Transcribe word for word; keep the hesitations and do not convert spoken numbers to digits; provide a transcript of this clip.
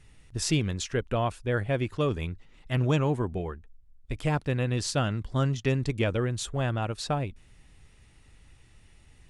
The seamen stripped off their heavy clothing and went overboard. The captain and his son plunged in together and swam out of sight.